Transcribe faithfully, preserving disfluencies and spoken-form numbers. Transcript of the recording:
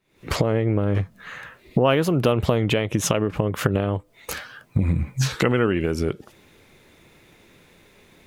playing my... Well, I guess I'm done playing janky Cyberpunk for now. Mm-hmm. I'm going to revisit.